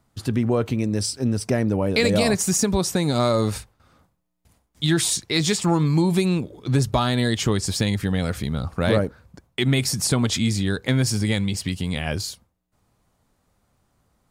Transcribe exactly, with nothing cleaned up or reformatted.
to be working in this in this game the way that and they again are. It's the simplest thing of you're it's just removing this binary choice of saying if you're male or female, right? Right. It makes it so much easier. And this is again me speaking as